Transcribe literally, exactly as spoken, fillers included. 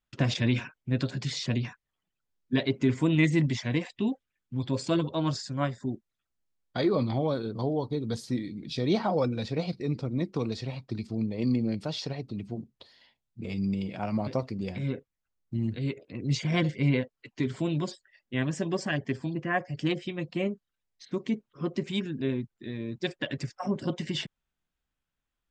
بتاع الشريحه ان انت تحطش الشريحه. لا، التليفون نزل بشريحته متوصله بقمر صناعي فوق. ايوه، ما هو هو كده بس. شريحه ولا شريحه انترنت ولا شريحه تليفون؟ لان ما ينفعش شريحه تليفون، لاني على ما اعتقد يعني. هي مم. هي مش عارف ايه هي التليفون. بص، يعني مثلا بص على التليفون بتاعك هتلاقي فيه مكان سوكت تحط فيه ال- آه، تفتح تفتحه وتحط فيه